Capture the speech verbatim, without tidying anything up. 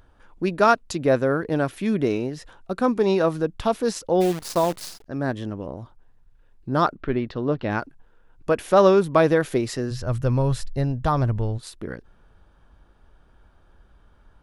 We got together in a few days a company of the toughest old salts imaginable. Not pretty to look at, but fellows by their faces of the most indomitable spirit.